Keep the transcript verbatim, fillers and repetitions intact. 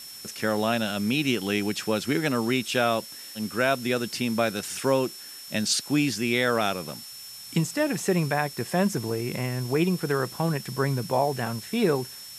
North Carolina immediately, which was we were going to reach out and grab the other team by the throat and squeeze the air out of them. Instead of sitting back defensively and waiting for their opponent to bring the ball downfield,